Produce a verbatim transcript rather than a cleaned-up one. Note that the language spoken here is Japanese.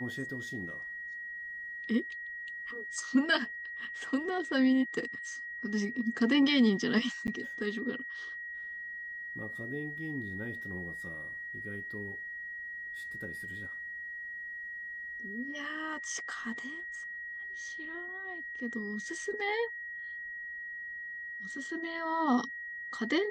教えてほしいんだ。え、そんな、そんな浅見にって、私、家電芸人じゃないんだけど、大丈夫かな。まあ家電芸人じゃない人の方がさ、意外と知ってたりするじゃん。いやー、私家電そんなに知らないけど、おすすめおすすめは、家電